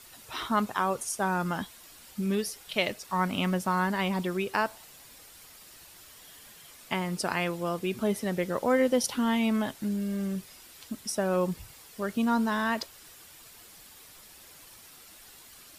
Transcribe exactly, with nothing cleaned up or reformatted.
pump out some moose kits on Amazon. I had to re-up, and so I will be placing a bigger order this time. Mm, so working on that.